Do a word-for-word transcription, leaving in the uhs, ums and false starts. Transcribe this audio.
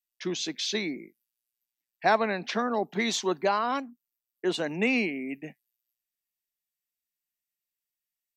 to succeed. Having internal peace with God is a need